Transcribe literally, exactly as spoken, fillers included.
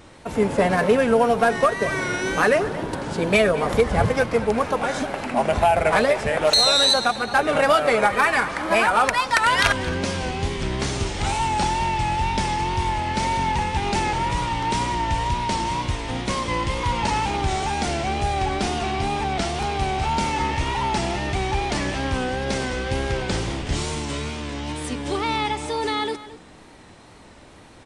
Ciencia en arriba y luego nos da el corte, ¿vale? Sin miedo, más ciencia, hace que el tiempo muerto para eso. Vamos a dejar rebotes, ¿vale? ¿eh? Los solamente está faltando el rebote, las ganas. Venga, vamos. Venga, vamos.